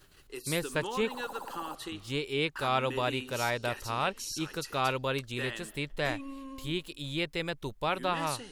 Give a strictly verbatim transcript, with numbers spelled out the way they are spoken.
में सच्चें जे एह् कारोबारी कराए दा थाह्‌र इक कारोबारी जिले च स्थित ऐ। ठीक इ'यै ते में तुप्पा 'रदा हा।